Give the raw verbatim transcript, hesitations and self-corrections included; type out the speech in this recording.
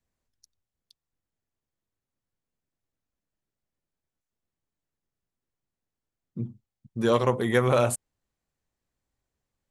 دي اغرب اجابة.